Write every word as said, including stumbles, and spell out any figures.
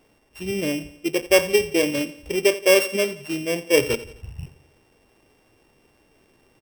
genome to the public domain through the Personal Genome Project.